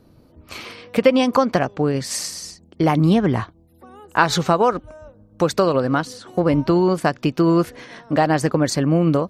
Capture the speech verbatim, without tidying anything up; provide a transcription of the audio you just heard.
¿Qué tenía en contra? Pues la niebla. A su favor, pues todo lo demás. Juventud, actitud, ganas de comerse el mundo.